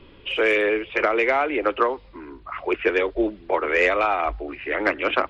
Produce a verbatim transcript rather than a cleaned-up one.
eh, será legal y en otros, a juicio de Ocu, bordea la publicidad engañosa.